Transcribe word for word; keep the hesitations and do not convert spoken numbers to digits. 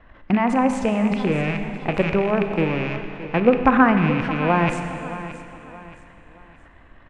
And as I stand here at the door of glory, I look behind me for the last